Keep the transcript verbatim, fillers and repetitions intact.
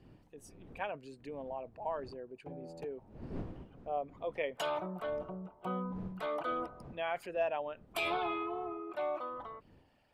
it's you're kind of just doing a lot of bars there between these two. Um, okay. Now after that I went.